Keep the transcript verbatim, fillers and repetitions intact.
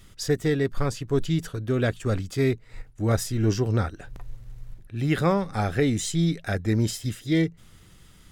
C'étaient les principaux titres de l'actualité. Voici le journal. L'Iran a réussi à démystifier